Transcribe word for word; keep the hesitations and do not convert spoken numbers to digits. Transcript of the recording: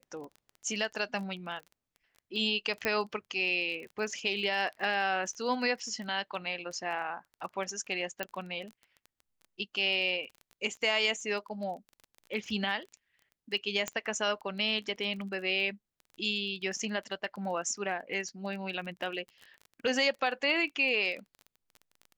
sí la trata muy mal. Y qué feo porque pues Hailey uh, estuvo muy obsesionada con él, o sea, a fuerzas quería estar con él. Y que este haya sido como el final, de que ya está casado con él, ya tienen un bebé y Justin la trata como basura, es muy muy lamentable. Pues y aparte de que